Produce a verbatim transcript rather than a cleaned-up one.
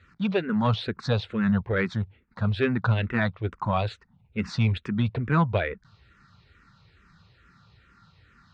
Even the most successful enterpriser comes into contact with cost and seems to be compelled by it.